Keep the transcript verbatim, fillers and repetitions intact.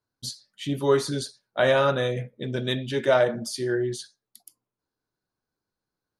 She voices Ayane in the Ninja Gaiden series.